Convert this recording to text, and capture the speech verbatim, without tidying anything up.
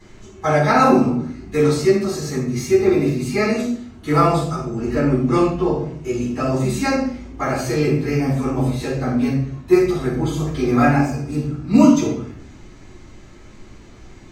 para cada uno de los ciento sesenta y siete beneficiarios que vamos a publicar muy pronto el listado oficial para hacerle entrega en forma oficial también de estos recursos que le van a servir mucho